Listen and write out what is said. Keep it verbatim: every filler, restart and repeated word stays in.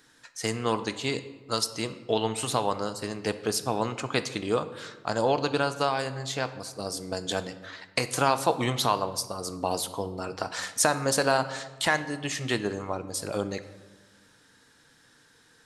Senin oradaki nasıl diyeyim olumsuz havanı, senin depresif havanı çok etkiliyor. Hani orada biraz daha ailenin şey yapması lazım bence hani etrafa uyum sağlaması lazım bazı konularda. Sen mesela kendi düşüncelerin var mesela örnek